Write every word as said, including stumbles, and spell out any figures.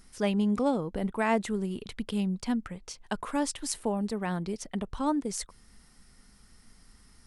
flaming globe, and gradually it became temperate. A crust was formed around it, and upon this